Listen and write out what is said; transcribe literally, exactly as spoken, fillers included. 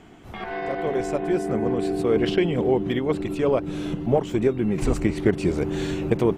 который, соответственно, выносит свое решение о перевозке тела в морг судебно-медицинской экспертизы. Это вот